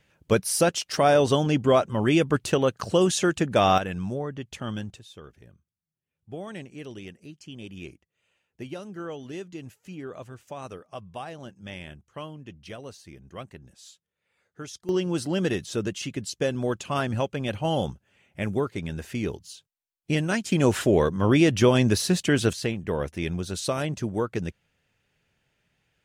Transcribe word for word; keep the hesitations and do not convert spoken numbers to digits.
But such trials only brought Maria Bertilla closer to God and more determined to serve Him. Born in Italy in eighteen eighty-eight, the young girl lived in fear of her father, a violent man prone to jealousy and drunkenness. Her schooling was limited so that she could spend more time helping at home and working in the fields. In nineteen oh four, Maria joined the Sisters of Saint Dorothy and was assigned to work in the